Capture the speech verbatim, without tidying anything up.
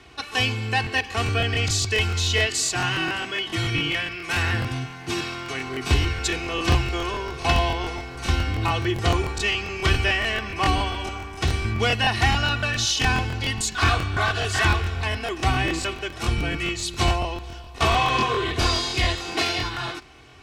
I think that the company stinks, yes, I'm a union man. When we meet in the local hall, I'll be voting with them all. With a hell of a shout, it's out, brothers, out, and the rise of the company's fall. Oh, you know.